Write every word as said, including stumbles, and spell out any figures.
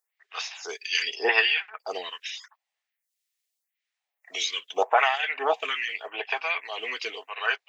بس يعني إيه هي أنا ما أعرفش. بالضبط، بس أنا عندي مثلًا من قبل كده معلومة الoverride